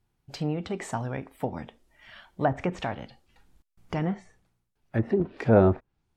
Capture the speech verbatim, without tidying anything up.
Continue to accelerate forward. Let's get started. Dennis? I think uh,